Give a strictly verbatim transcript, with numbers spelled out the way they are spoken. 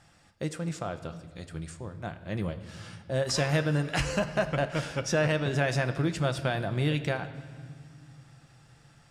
E vijfentwintig dacht ik, E vierentwintig. Nou, anyway. Uh, zij, hebben een zij, hebben, zij zijn een productiemaatschappij in Amerika.